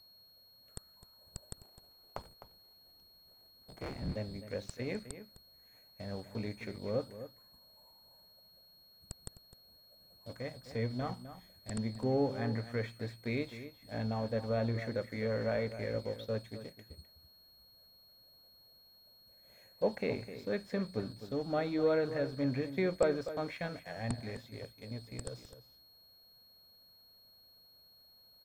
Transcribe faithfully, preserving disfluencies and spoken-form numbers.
Okay, and then we press save, and hopefully it should work. Okay, save now, and we go and refresh this page, and now that value should appear right here above search widget. Okay, so it's simple. So my U R L has been retrieved by this function and placed here. Can you see this?